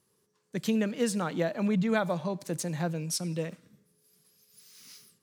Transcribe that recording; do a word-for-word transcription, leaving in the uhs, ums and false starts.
The kingdom is not yet, and we do have a hope that's in heaven someday.